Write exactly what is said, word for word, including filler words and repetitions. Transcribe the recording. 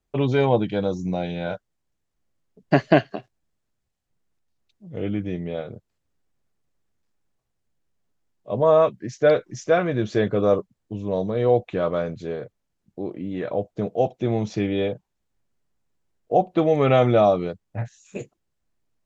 uzayamadık en azından ya. Öyle diyeyim yani. Ama ister ister miydim senin kadar uzun olmayı? Yok ya bence. Bu iyi. Optimum, optimum seviye. Optimum önemli abi.